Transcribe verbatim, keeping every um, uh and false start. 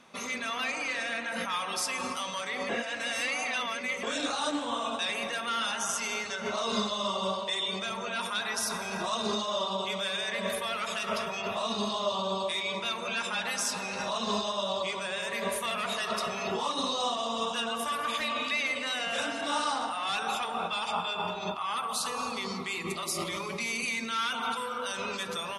عروس من بيت أصل ودين على القرآن متربي.